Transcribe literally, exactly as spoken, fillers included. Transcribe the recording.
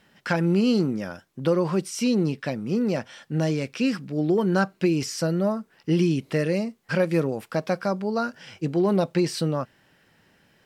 каміння, дорогоцінні каміння, на яких було написано літери, гравіровка така була, і було написано